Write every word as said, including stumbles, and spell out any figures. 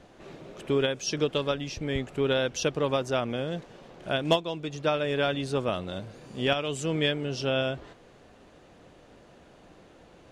które przygotowaliśmy i które przeprowadzamy, mogą być dalej realizowane. Ja rozumiem, że